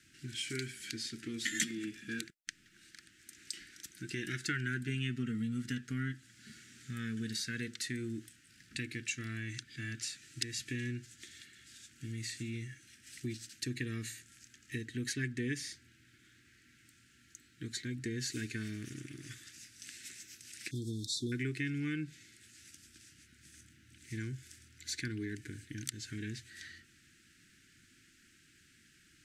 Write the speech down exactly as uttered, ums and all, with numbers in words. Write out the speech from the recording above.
Not sure if it's supposed to be hit. Okay, after not being able to remove that part, uh, we decided to take a try at this pin. Let me see. We took it off. It looks like this. Looks like this, like a kind of a slug looking one. You know, it's kind of weird, but yeah, that's how it is.